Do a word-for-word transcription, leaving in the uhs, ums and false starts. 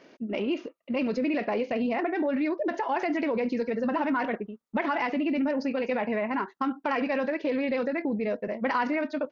नहीं नहीं मुझे भी नहीं लगता ये सही है, बट मैं बोल रही हूँ कि बच्चा और सेंसिटिव हो गया इन चीजों की वजह से। मतलब हमें मार पड़ती थी, बट हम ऐसे नहीं कि दिन भर उसी को लेके बैठे हुए हैं ना, हम पढ़ाई भी कर रहे होते थे, खेल भी रहे होते थे, कूद भी रहे होते थे। बट आज के बच्चों को